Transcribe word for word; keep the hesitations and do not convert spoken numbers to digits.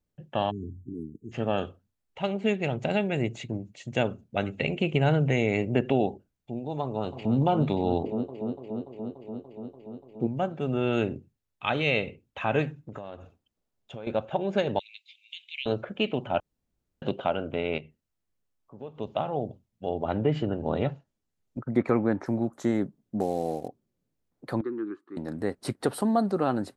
일단 음, 제가 탕수육이랑 짜장면이 지금 진짜 많이 땡기긴 하는데 근데 또 궁금한 건 군만두. 군만두는 아예 다르 그러니까 저희가 평소에 먹는 크기도 다르 도 다른데 그것도 따로 뭐 만드시는 거예요? 그게 결국엔 중국집 뭐 경쟁력일 수도 있는데 직접 손만두를 하는